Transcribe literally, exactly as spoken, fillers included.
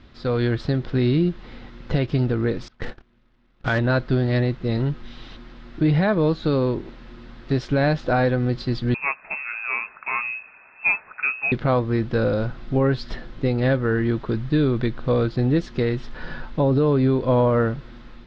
So you're simply taking the risk by not doing anything. We have also this last item, which is probably the worst thing ever you could do, because in this case, although you are